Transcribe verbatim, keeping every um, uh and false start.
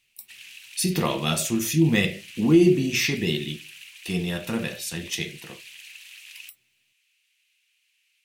Si trova sul fiume Uebi Shebeli, che ne attraversa il centro.